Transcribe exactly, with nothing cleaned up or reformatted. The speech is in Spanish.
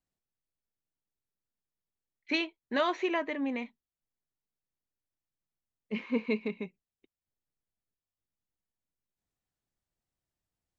Sí, no, sí la terminé.